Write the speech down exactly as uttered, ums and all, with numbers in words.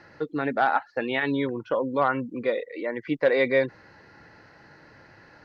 نبقى احسن يعني، وان شاء الله عند جاي يعني في ترقية جاية.